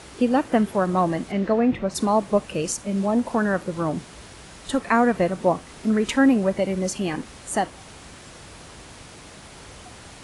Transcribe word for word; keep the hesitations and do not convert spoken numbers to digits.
He left them for a moment, and going to a small bookcase in one corner of the room, took out of it a book, and returning with it in his hand, said,